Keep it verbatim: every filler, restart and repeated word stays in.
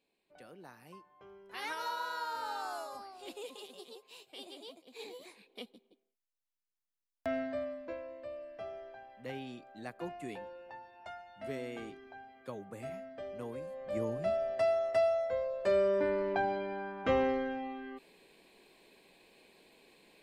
trở lại. Đây là câu chuyện về cậu bé nói dối.